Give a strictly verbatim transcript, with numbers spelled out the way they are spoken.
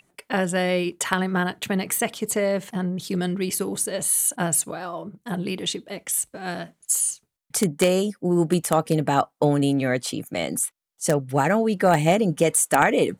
as a talent management executive and human resources as well, and leadership experts. Today, we will be talking about owning your achievements. So why don't we go ahead and get started?